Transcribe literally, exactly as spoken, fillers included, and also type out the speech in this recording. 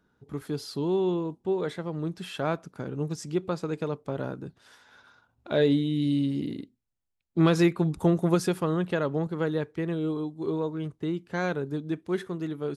O professor, pô, eu achava muito chato, cara. Eu não conseguia passar daquela parada. Aí. Mas aí, com, com, com você falando que era bom, que valia a pena, eu, eu, eu aguentei, cara. de- depois, quando ele vai,